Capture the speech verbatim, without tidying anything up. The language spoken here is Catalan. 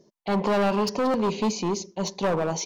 Entre la resta d'edificis es troba la